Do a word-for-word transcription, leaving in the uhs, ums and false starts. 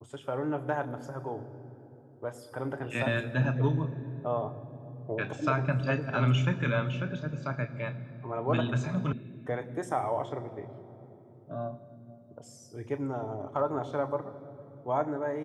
مستشفى قالوا لنا في دهب نفسها جوه. بس الكلام ده كان الساعه آه، دهب جوه. اه هو كانت الكلام ده الساعة كان كام الساعه ساعتها؟ أنا تسعة. مش فاكر أنا مش فاكر ساعتها الساعة كانت كام. ما انا بقول بال- لك بس إحنا كنا. كانت تسعة او عشرة بالليل. آه. بس ركبنا، خرجنا على الشارع بره، وقعدنا بقى ايه